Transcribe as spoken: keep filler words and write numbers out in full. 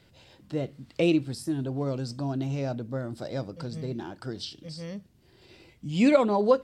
that eighty percent of the world is going to hell to burn forever because mm-hmm. they're not Christians. Mm-hmm. You don't know what